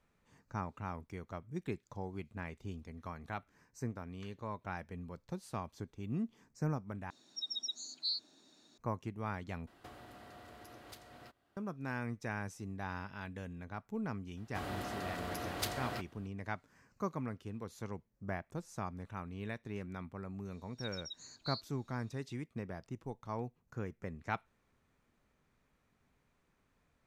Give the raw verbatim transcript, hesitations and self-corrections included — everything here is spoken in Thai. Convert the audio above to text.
ข่าวคราวเกี่ยวกับวิกฤตโควิด สิบเก้า กันก่อนครับซึ่งตอนนี้ก็กลายเป็นบททดสอบสุดหินสำหรับบรรดาก็คิดว่าอย่างสำหรับนางจาซินดาอาเดนนะครับผู้นำหญิงจากนิวซีแลนด์วัยเจ็ดสิบเก้าปีผู้นี้นะครับก็กำลังเขียนบทสรุปแบบทดสอบในคราวนี้และเตรียมนำพลเมืองของเธอกลับสู่การใช้ชีวิตในแบบที่พวกเขาเคยเป็นครับ